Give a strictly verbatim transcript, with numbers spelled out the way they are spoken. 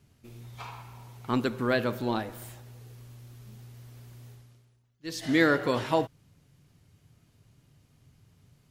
on the bread of life. This miracle helped